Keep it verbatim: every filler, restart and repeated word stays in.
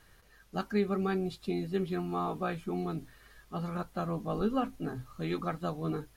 Лакри вӑрман ӗҫченӗсем ҫырмапа ҫумӑн асӑрхаттару палли лартнӑ, хӑй юкарса хунӑ.